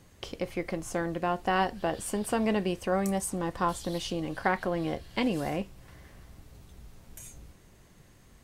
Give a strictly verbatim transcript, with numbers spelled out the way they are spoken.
if you're concerned about that, but since I'm going to be throwing this in my pasta machine and crackling it anyway,